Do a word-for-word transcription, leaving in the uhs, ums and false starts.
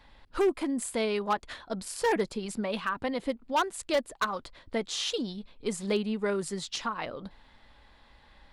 Who can say what absurdities may happen if it once gets out that she is Lady Rose's child?"